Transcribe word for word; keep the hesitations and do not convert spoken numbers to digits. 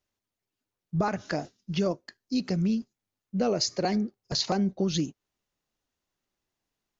Barca, joc i camí, de l'estrany es fan cosí.